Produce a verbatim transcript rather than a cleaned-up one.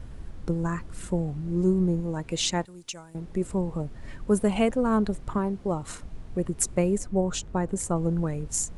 black form looming like a shadowy giant before her was the headland of Pine Bluff, with its base washed by the sullen waves.